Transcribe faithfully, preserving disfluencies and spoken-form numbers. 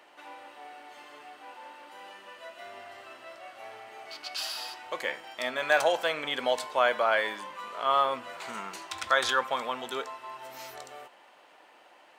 Okay, and then that whole thing we need to multiply by, um, hmm, probably zero point one will do it.